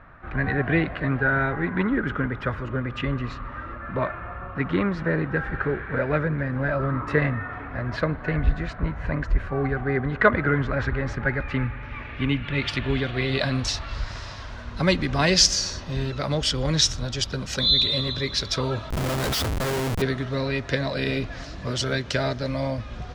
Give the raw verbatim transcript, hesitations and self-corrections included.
into the break, and uh, we, we knew it was going to be tough. There was going to be changes, but the game's very difficult with eleven men, let alone ten, and sometimes you just need things to fall your way. When you come to grounds like this against the bigger team, you need breaks to go your way, and I might be biased, uh, but I'm also honest, and I just didn't think we get any breaks at all. David Goodwillie penalty, was a red card or no?